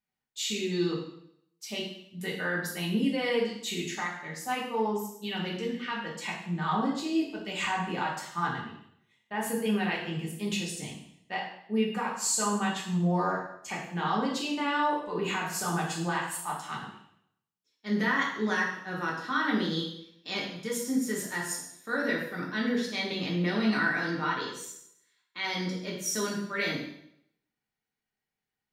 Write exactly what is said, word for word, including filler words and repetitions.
to take the herbs they needed, to track their cycles. You know, they didn't have the technology, but they had the autonomy. That's the thing that I think is interesting, that we've got so much more technology now, but we have so much less autonomy. And that lack of autonomy, it distances us further from understanding and knowing our own bodies. And it's so important